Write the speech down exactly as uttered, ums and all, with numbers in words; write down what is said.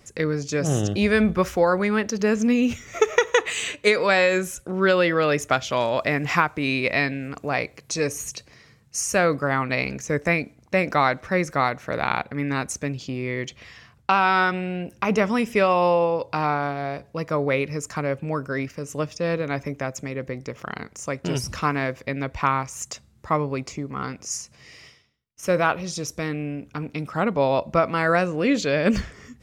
It was just, mm. even before we went to Disney, it was really, really special and happy and like just so grounding. So thank, thank God, praise God for that. I mean, that's been huge. Um, I definitely feel, uh, like a weight has kind of more grief has lifted. And I think that's made a big difference, like just mm. kind of in the past, probably two months. So that has just been um, incredible. But my resolution